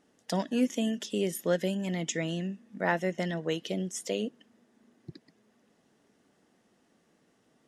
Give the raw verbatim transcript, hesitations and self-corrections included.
Don't you think he is living in a dream rather than a wakened state?